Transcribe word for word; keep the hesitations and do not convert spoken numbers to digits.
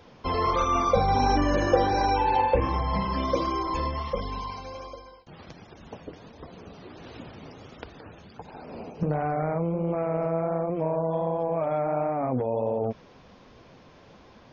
Nam